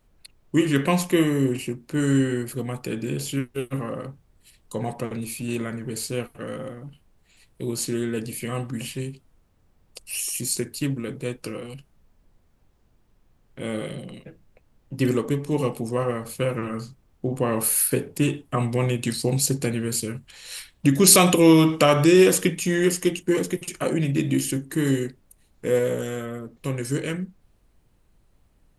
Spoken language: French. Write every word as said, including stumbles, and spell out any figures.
Oui, je pense que je peux vraiment t'aider sur euh, comment planifier l'anniversaire euh, et aussi les différents budgets susceptibles d'être euh, développés pour euh, pouvoir faire, euh, pouvoir fêter en bonne et due forme cet anniversaire. Du coup, sans trop tarder, est-ce que tu, est-ce que tu peux, est-ce que tu as une idée de ce que euh, ton neveu aime?